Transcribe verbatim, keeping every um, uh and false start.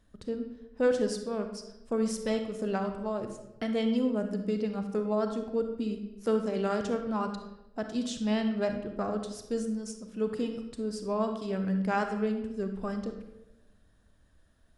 Tim heard his words, for he spake with a loud voice, and they knew what the bidding of the war duke would be, though they loitered not, but each man went about his business of looking to his war gear and gathering to the appointed